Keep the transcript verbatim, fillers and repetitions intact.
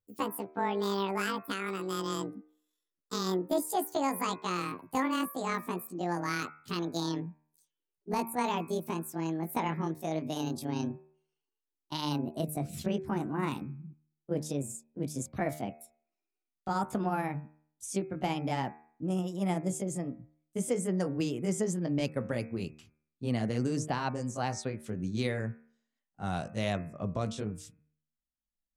defensive coordinator, a lot of talent on that end. And this just feels like a don't ask the offense to do a lot kind of game. Let's let our defense win. Let's let our home field advantage win. And it's a three-point line, which is which is perfect. Baltimore, super banged up. I mean, you know, this isn't this isn't the week. This isn't the make or break week. You know, they lose Dobbins last week for the year. Uh, they have a bunch of